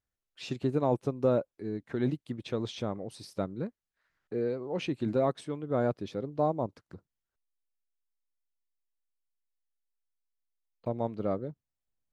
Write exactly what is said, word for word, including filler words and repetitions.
şirketin altında e, kölelik gibi çalışacağım o sistemle. E, o şekilde aksiyonlu bir hayat yaşarım. Daha mantıklı. Tamamdır abi.